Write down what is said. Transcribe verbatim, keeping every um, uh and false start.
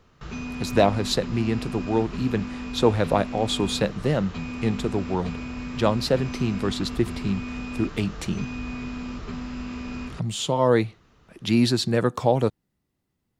As thou hast sent me into the world, even so have I also sent them into the world. John seventeen, verses fifteen through eighteen. I'm sorry, but Jesus never called us